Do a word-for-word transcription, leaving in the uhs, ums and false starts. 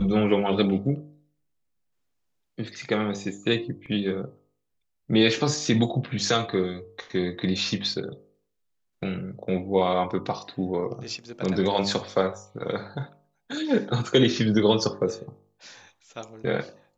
donc j'en mangerai beaucoup. Parce que c'est quand même assez sec. Et puis, euh, mais je pense que c'est beaucoup plus sain que, que, que les chips euh, qu'on qu'on voit un peu partout euh, Les chips de dans de patates. grandes surfaces. euh. En tout cas, les chips de grande surface. Ça roule. Ouais.